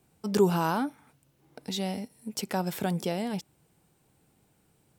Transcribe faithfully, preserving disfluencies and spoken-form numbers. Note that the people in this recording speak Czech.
Druhá, že čeká ve frontě.